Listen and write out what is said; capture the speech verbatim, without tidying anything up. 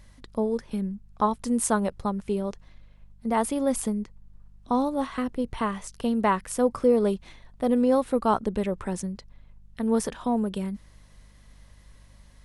old hymn often sung at Plumfield, and as he listened, all the happy past came back so clearly that Emil forgot the bitter present, and was at home again.